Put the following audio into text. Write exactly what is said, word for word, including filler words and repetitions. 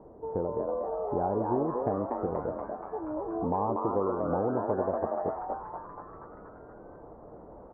ಕೆಳಗೆ ಯಾರಿಗೂ ಥ್ಯಾಂಕ್ಸ್ ಇಲ್ಲದೆ ಮಾತುಗಳು ಮೌನ ಪಡೆದ ಹತ್ತು